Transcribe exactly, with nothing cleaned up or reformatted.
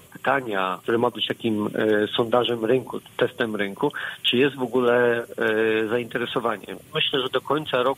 pytania, które ma być takim e, sondażem rynku, testem rynku, czy jest w ogóle e, zainteresowanie. Myślę, że do końca roku